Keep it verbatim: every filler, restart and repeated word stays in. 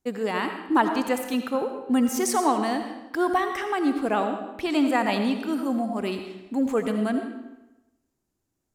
लोगोआ माल्टिटास्किंखौ मोनसे समावनो गोबां खामानिफोराव फेलें जानायनि गोहो महरै बुंफोरदोंमोन।